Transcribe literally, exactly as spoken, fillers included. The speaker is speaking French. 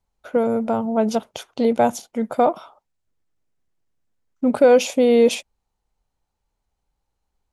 euh, bah, on va dire toutes les parties du corps. Donc, euh, je fais, je